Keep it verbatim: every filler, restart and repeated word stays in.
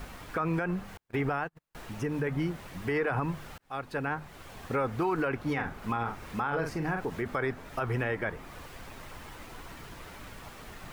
कंगन, रिवाज, जिंदगी, बेरहम, अर्चना र दो लड़कियाँमा माला सिन्हाको विपरीत अभिनय गरे।